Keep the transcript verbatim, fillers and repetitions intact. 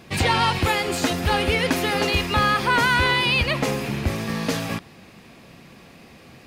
Your friendship for you to leave my